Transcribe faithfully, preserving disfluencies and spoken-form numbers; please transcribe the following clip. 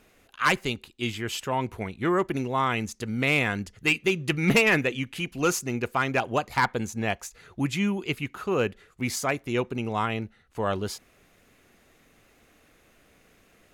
I think is your strong point. Your opening lines demand, they, they demand that you keep listening to find out what happens next. Would you, if you could, recite the opening line for our listeners?